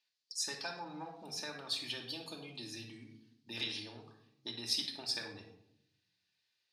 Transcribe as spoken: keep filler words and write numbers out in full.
Cet amendement concerne un sujet bien connu des élus, des régions et des sites concernés.